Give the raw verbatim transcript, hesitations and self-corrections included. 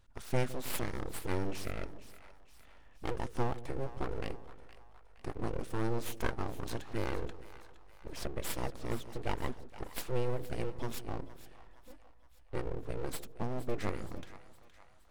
A fearful sound Strange said, and the thought came upon me that when the final struggle was at hand, we should be so close together that free would be impossible, and we must all be drowned.